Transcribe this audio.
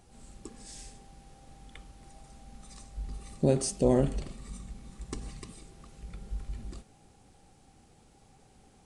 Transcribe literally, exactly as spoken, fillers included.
Let's start.